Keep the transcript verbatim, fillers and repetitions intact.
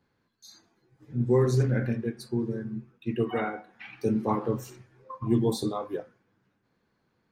Vorzin attended school in Titograd, then part of Yugoslavia.